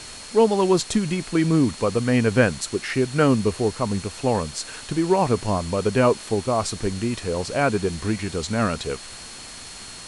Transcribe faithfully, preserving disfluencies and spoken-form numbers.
Romola was too deeply moved by the main events, which she had known before coming to Florence, to be wrought upon by the doubtful, gossiping details added in Brigida's narrative.